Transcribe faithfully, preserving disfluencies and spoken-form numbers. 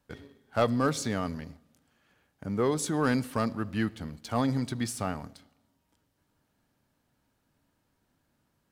have mercy on me." And those who were in front rebuked him, telling him to be silent.